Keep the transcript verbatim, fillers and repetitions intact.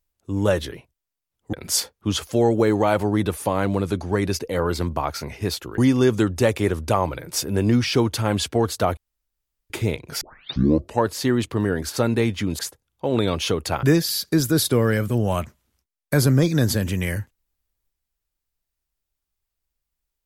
Leggy, whose four-way rivalry defined one of the greatest eras in boxing history, relive their decade of dominance in the new Showtime sports doc Kings, four-part series premiering Sunday, June sixth, only on Showtime. This is the story of the one. As a maintenance engineer,